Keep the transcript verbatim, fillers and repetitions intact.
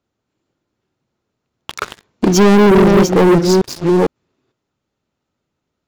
Идеальный возраст.